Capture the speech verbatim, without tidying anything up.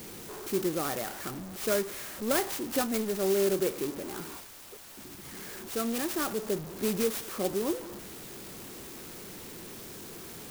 to the right outcome. So let's jump into this a little bit deeper now. So I'm going to start with the biggest problem